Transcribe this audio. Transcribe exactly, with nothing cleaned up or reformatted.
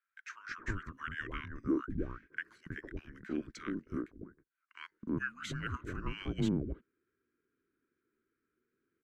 Intrusion Treatment Radio dot org and clicking on the contact link. Um, we recently heard from uh, listen,